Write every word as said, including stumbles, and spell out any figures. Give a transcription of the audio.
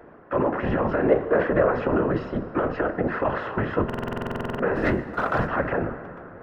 Pendant plusieurs années, la Fédération de Russie maintient une force russo basée à Astrakhan.